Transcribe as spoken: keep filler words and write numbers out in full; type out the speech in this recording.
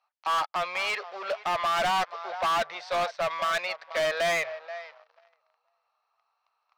आ अमीर उल अमाराक उपाधि सँ सम्मानित कयलनि।